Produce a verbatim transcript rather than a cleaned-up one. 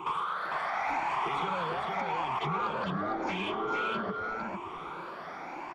He's gonna, he's gonna